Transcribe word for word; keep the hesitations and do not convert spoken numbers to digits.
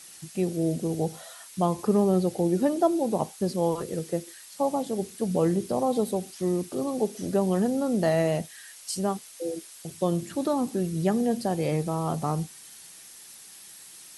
바뀌고 그리고 막 그러면서 거기 횡단보도 앞에서 이렇게 서 가지고 좀 멀리 떨어져서 불 끄는 거 구경을 했는데 지나가고 어떤 초등학교 이 학년짜리 애가 난